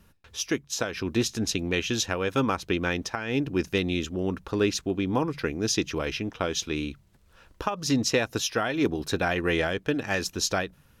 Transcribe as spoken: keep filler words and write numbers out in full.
Strict social distancing measures, however, must be maintained, with venues warned police will be monitoring the situation closely. Pubs in South Australia will today reopen as the state